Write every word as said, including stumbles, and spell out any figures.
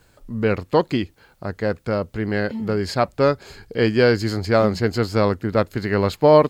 Bertocchi, aquest primer de dissabte. Ella és llicenciada en Ciències de l'Activitat Física i l'Esport,